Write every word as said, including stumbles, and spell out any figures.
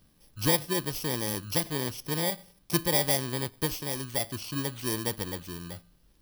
Giochi sono giochi che però vengono personalizzati sull'azienda per l'azienda.